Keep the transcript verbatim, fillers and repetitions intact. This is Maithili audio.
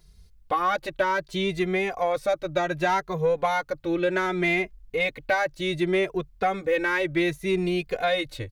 पाँचटा चीजमे औसत दर्जाक होबाक तुलनामे एकटा चीजमे उत्तम भेनाइ बेसी नीक अछि।